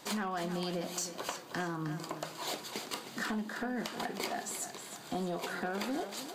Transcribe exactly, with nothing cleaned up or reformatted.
how I made it um, kind of curved like this. And you'll curve it